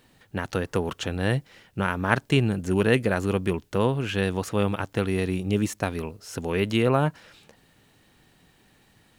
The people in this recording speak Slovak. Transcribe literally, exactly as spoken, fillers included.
Na to je to určené. No a Martin Dzurek raz urobil to, že vo svojom ateliéri nevystavil svoje diela,